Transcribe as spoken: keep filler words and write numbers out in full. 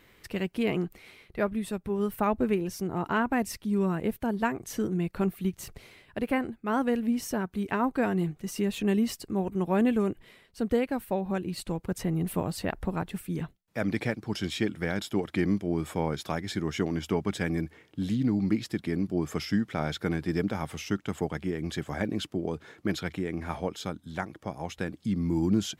regering. Det oplyser både fagbevægelsen og arbejdsgivere efter lang tid med konflikt. Og det kan meget vel vise sig at blive afgørende, det siger journalist Morten Rønnelund, som dækker forhold i Storbritannien for os her på Radio fire. Jamen, det kan potentielt være et stort gennembrud for strejkesituationen i Storbritannien. Lige nu mest et gennembrud for sygeplejerskerne. Det er dem, der har forsøgt at få regeringen til forhandlingsbordet, mens regeringen har holdt sig langt på afstand i månedsvis.